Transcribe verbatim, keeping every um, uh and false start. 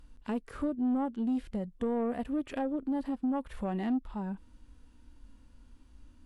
I could not leave that door at which I would not have knocked for an empire.